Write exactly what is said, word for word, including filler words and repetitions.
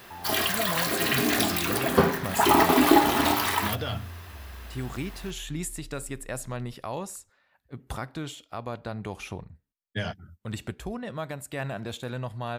Na dann. Theoretisch schließt sich das jetzt erstmal nicht aus, praktisch aber dann doch schon. Ja. Und ich betone immer ganz gerne an der Stelle nochmal,